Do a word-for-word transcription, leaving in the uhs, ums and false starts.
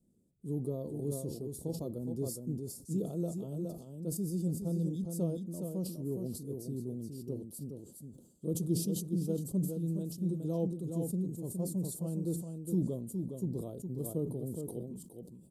Sogar russische Propagandisten, sie alle eint, dass sie sich in Pandemiezeiten auf Verschwörungserzählungen stürzen. Solche Geschichten werden von vielen Menschen geglaubt und so finden Verfassungsfeinde Zugang zu breiten Bevölkerungsgruppen.